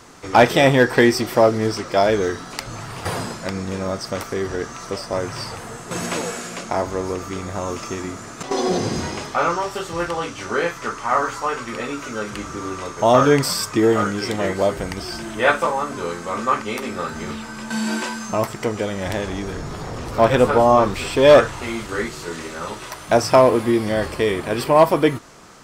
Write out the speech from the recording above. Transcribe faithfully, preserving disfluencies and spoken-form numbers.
I can't hear Crazy Frog music either. And, you know, that's my favorite, besides Avril Lavigne, Hello Kitty. I don't know if there's a way to, like, drift or power slide or do anything like you do in, like, a All I'm doing is steering and using my weapons. Yeah, that's all I'm doing, but I'm not gaining on you. I don't think I'm getting ahead either. I'll hit a bomb, shit! Arcade racer, you know? That's how it would be in the arcade. I just went off a big